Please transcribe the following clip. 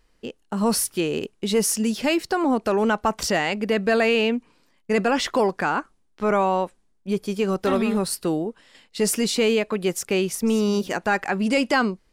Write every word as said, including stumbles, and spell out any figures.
hosti, že slýchají v tom hotelu na patře, kde, byly, kde byla školka pro děti těch hotelových uh-huh. hostů, že slyšejí jako dětský smích a tak a vídají tam